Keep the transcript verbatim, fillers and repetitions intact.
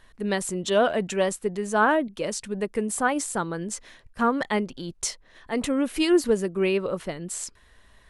The messenger addressed the desired guest with the concise summons, "Come and eat," and to refuse was a grave offense.